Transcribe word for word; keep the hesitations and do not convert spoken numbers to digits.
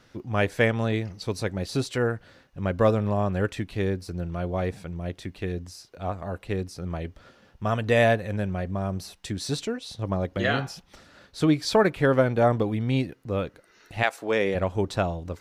my family. So it's like my sister and my brother-in-law and their two kids, and then my wife and my two kids, uh, our kids, and my mom and dad, and then my mom's two sisters. So my like my yeah. aunts. So we sort of caravan down, but we meet like halfway at a hotel the